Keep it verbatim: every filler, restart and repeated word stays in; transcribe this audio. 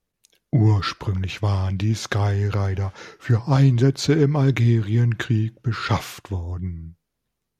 Ursprünglich waren die Skyrider für Einsätze im Algerienkrieg beschafft worden.